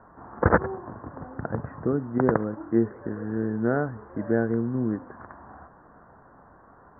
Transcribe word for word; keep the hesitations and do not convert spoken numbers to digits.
А что делать, если жена тебя ревнует?